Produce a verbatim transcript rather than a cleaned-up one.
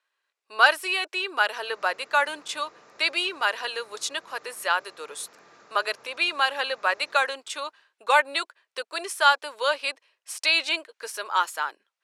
مرضیٲتی مرحلہٕ بدِ كڈُن چھُ طبی مرحلہٕ وٕچھنہٕ کھۄتہٕ زیادٕ دُرُست، مگر طبی مرحلہٕ بدِ كڈُن چھُ گۄڈنیُک تہٕ کُنہِ ساتہٕ وٲحِد سٹیجنگ قٕسم آسان۔